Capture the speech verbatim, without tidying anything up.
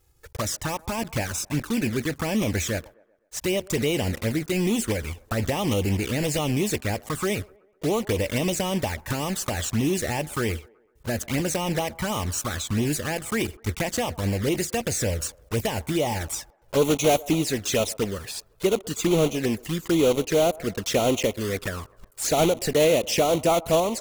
plus top podcasts included with your Prime membership. Stay up to date on everything newsworthy by downloading the Amazon Music app for free, or go to amazon.com slash news ad free. That's amazon.com slash news ad free to catch up on the latest episodes without the ads. Overdraft fees are just the worst. Get up to two hundred dollars in fee-free overdraft with the Chime checking account. Sign up today at chime.com